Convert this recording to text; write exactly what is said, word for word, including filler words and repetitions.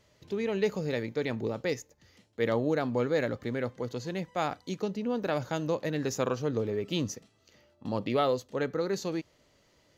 Estuvieron lejos de la victoria en Budapest, pero auguran volver a los primeros puestos en Spa y continúan trabajando en el desarrollo del doble ve quince, motivados por el progreso